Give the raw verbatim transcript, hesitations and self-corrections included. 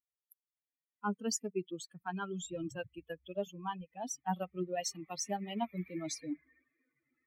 Altres capítols que fan al·lusions a arquitectures romàniques es reprodueixen parcialment a continuació.